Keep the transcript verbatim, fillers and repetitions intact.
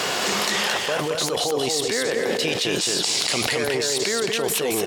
but which the Holy Spirit teaches, comparing spiritual things